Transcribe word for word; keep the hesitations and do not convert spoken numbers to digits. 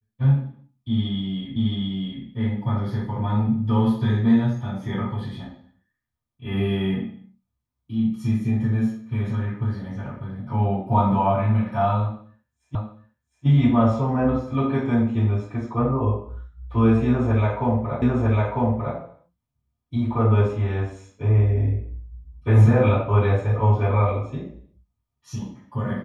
y, y en cuando se forman dos, tres velas, dan cierre posición. Eh, y si, si entiendes que es abrir posición y cerrar posición, o cuando abre el mercado. Sí, más o menos lo que te entiendo es que es cuando tú decides hacer la compra, decides hacer la compra y cuando decides eh, venderla, podría ser, o cerrarla, ¿sí? Sí, correcto.